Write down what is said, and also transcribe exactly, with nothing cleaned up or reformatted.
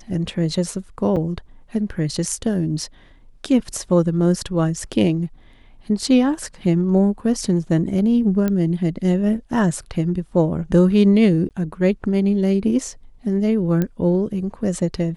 and treasures of gold, and precious stones, gifts for the most wise king. And she asked him more questions than any woman had ever asked him before, though he knew a great many ladies, and they were all inquisitive.